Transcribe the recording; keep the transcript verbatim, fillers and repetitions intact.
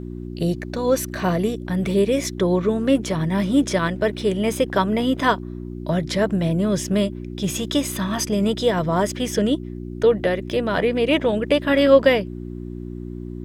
एक तो उस खाली अंधेरे स्टोर रूम में जाना ही जान पर खेलने से कम नहीं था और जब मैंने उसमें किसी के सांस लेने की आवाज भी सुनी तो डर के मारे मेरे रोंगटे खड़े हो गए।